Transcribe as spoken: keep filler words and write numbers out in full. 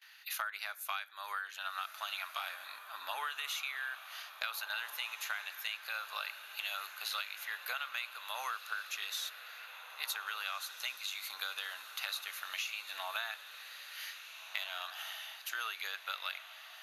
if I already have five mowers and I'm not planning on buying a mower this year, that was another thing I'm trying to think of, like, you know, because, like, if you're going to make a mower purchase, it's a really awesome thing because you can go there and test different machines and all that, and um, it's really good, but, like,